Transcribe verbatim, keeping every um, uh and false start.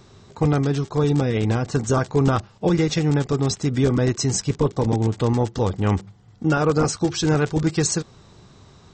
među kojima je i nacrt zakona o liječenju neplodnosti biomedicinski potpomognutom oplodnjom. Narodna skupština Republike Srbije